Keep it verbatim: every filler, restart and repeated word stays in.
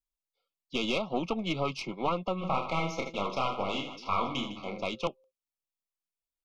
爺爺好鍾意去荃灣敦化街食油炸鬼、炒麵、艇仔粥。